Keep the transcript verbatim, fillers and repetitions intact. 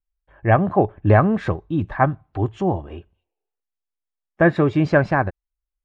然后两手一摊不作为。当手心向下的